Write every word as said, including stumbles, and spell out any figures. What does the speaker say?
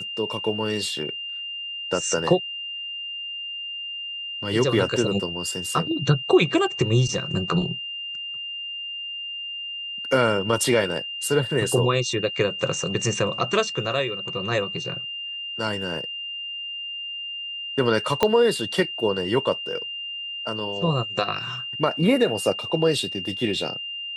ずっと過去問演習だったね。すご。まあよじゃあくやってたなんかさ、もう、と思う、先生あ、も。学校行かなくてもいいじゃん。なんかもうん、間違いない。それはう、ね、過去問そ演習だけだったらさ、別にさ、新しく習うようなことはないわけじゃん。う。ないない。でもね、過去問演習結構ね、良かったよ。あそうの、なんだ。まあ家でもさ、過去問演習ってできるじゃん。